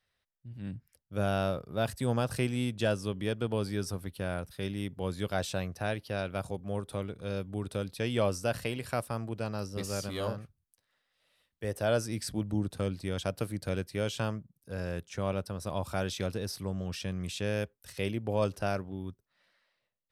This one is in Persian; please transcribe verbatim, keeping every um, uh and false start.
و وقتی اومد خیلی جذابیت به بازی اضافه کرد، خیلی بازی رو قشنگتر کرد و خب مورتال بورتالتی یازده خیلی خفن بودن از نظر بسیار. من بهتر از ایکس بود بورتالتیاش، حتی فیتالتیاش هم چه حالت مثلا آخرش یالت اسلو موشن میشه خیلی بالتر بود.